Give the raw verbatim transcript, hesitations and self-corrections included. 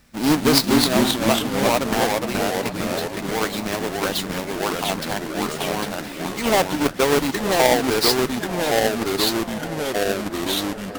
This news must automatically or email address or contact form. You have the ability to call this, call this, call this.